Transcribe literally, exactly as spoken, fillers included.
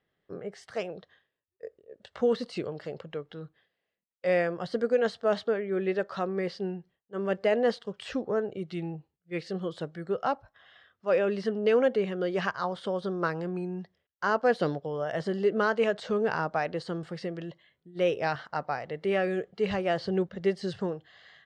ekstremt øh, positiv omkring produktet. Øhm, og så begynder spørgsmålet jo lidt at komme med sådan, når, hvordan er strukturen i din virksomhed så bygget op? Hvor jeg jo ligesom nævner det her med, at jeg har outsourcet mange af mine arbejdsområder. Altså lidt meget af det her tunge arbejde, som for eksempel lagerarbejde. Det, er jo, det har jeg så nu på det tidspunkt